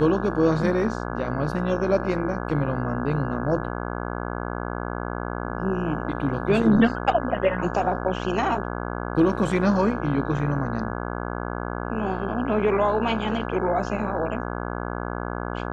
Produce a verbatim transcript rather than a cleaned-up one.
Yo lo que puedo hacer es llamo al señor de la tienda que me lo mande en una moto. No. Y tú lo cocinas. Yo no me voy a levantar a cocinar. Tú lo cocinas hoy y yo cocino mañana. No, no, no, yo lo hago mañana y tú lo haces ahora.